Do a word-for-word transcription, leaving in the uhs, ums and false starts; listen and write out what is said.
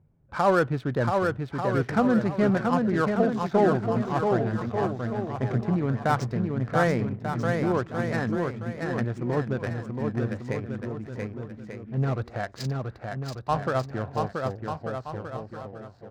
Power of his redemption. Power of his redemption. Come unto him and offer your whole soul one offering unto him, and continue in fasting, and praying, and endure to the end. And as the Lord liveth, as the Lord liveth, saved. And now the text. And now the text. Offer up your whole soul.